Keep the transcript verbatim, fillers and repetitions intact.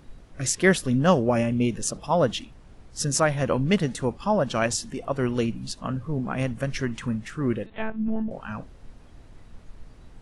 I scarcely know why I made this apology, since I had omitted to apologize to the other ladies on whom I had ventured to intrude at abnormal hours.